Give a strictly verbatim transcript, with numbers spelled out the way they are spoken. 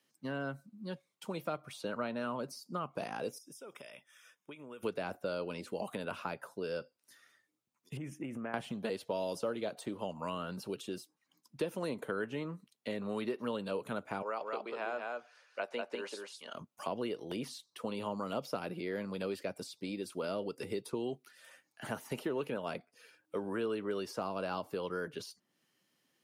Uh, you know, twenty-five percent right now. It's not bad. It's it's okay. We can live with that though. When he's walking at a high clip, he's he's mashing baseballs. Already got two home runs, which is definitely encouraging. And when we didn't really know what kind of power output we have, have but I think, I think there's, there's you know probably at least twenty home run upside here, and we know he's got the speed as well with the hit tool. And I think you're looking at like a really really solid outfielder, just